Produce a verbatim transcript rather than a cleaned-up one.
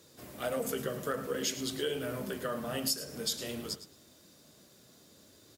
I don't think our preparation was good, and I don't think our mindset in this game was